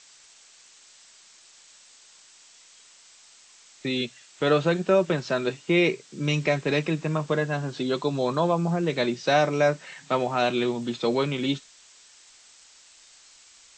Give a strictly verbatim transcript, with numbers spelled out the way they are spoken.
Sí, pero ¿sabes qué estaba pensando? Es que me encantaría que el tema fuera tan sencillo como no vamos a legalizarlas, vamos a darle un visto bueno y listo.